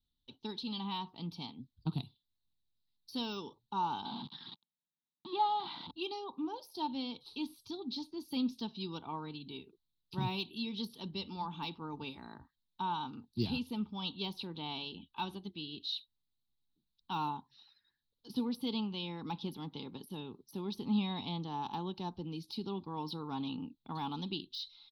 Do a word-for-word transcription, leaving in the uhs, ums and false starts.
thirteen and a half and ten. Okay. So, uh, yeah, you know, most of it is still just the same stuff you would already do, right? You're just a bit more hyper aware. Um, yeah. Case in point, yesterday I was at the beach. Uh, so we're sitting there. My kids weren't there, but so so we're sitting here, and uh, I look up, and these two little girls are running around on the beach.